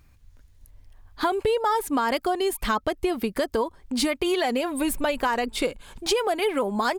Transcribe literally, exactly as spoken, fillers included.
હમ્પીમાં સ્મારકોની સ્થાપત્ય વિગતો જટિલ અને વિસ્મયકારક છે, જે મને રોમાંચિત